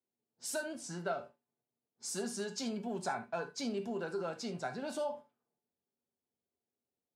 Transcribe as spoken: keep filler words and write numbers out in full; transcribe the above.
升值的实施进一步展呃进一步的这个进展，就是说